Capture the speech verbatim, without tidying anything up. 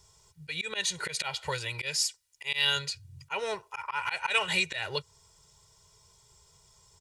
but you mentioned Kristaps Porzingis, and I won't. I, I don't hate that. Look,